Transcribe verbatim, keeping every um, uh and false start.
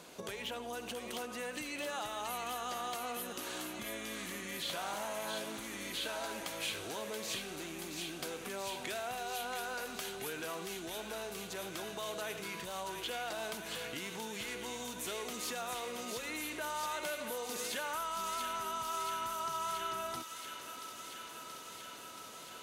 悲伤换成团结力量。玉山，玉山是我们心灵的标杆。为了你，我们将拥抱代替挑战，一步一步走向伟大的梦想。